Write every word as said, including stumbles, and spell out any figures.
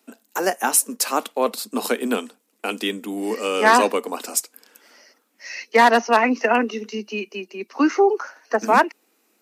allerersten Tatort noch erinnern, an den du äh, ja. sauber gemacht hast? Ja, das war eigentlich die, die, die, die, die Prüfung. Das mhm. war